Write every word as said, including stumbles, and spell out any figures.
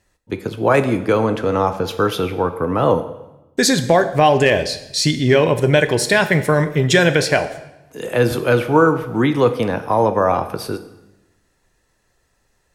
Because why do you go into an office versus work remote? This is Bart Valdez, C E O of the medical staffing firm Ingenivis Health. As, as we're relooking at all of our offices,